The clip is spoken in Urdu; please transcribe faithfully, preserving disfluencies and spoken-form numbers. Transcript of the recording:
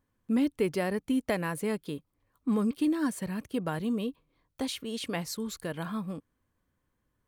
میں تجارتی تنازعہ کے ممکنہ اثرات کے بارے میں تشویش محسوس کر رہا ہوں۔